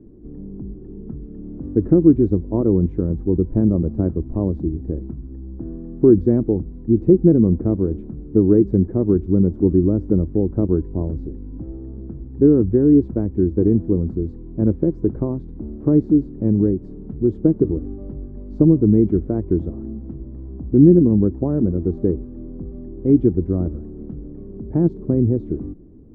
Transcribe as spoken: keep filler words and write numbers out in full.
The coverages of auto insurance will depend on the type of policy you take. For example, you take minimum coverage, the rates and coverage limits will be less than a full coverage policy. There are various factors that influences and affects the cost, prices, and rates, respectively. Some of the major factors are the minimum requirement of the state, age of the driver, past claim history,